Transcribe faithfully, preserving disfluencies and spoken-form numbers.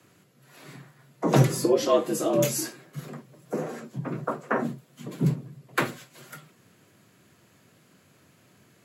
So schaut es aus.